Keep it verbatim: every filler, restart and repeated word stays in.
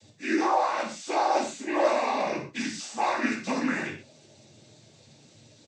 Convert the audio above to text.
You are so small, it's funny to me.